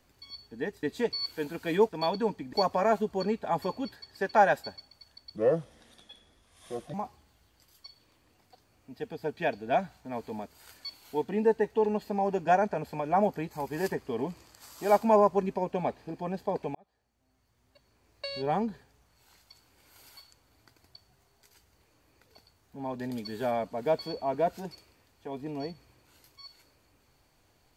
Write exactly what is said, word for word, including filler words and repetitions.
Vedeți? De ce? Pentru că eu mă aude un pic. Cu aparatul pornit am făcut setarea asta. Da? Acum începe să-l piardă, da? În automat. Oprind detectorul, nu o să mă audă garanta, nu o să mă... L-am oprit, am oprit detectorul. El acum va porni pe automat. Îl pornesc pe automat. Rang. Nu mă aude nimic, deja agață, agață, ce auzim noi.